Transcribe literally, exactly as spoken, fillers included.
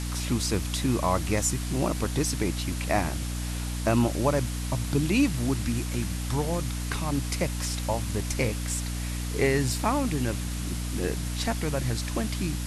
exclusive to our guests. If you want to participate, you can. Um, what I, I believe would be a broad context of the text is found in a, a chapter that has twenty